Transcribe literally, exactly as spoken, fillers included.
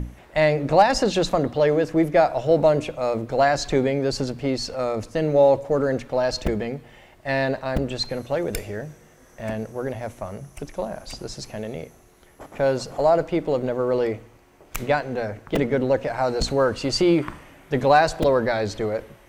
And glass is just fun to play with. We've got a whole bunch of glass tubing. This is a piece of thin wall quarter inch glass tubing. And I'm just going to play with it here. And we're going to have fun with glass. This is kind of neat. Because a lot of people have never really gotten to get a good look at how this works. You see the glass blower guys do it.